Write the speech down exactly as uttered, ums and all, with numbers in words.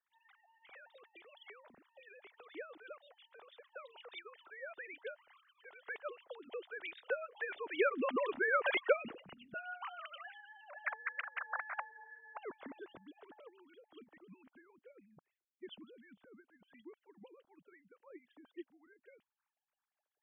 De los Estados Unidos de América. Se respeta los puntos de vista del gobierno norteamericano. Es una alianza defensiva formada por treinta países que cubre casi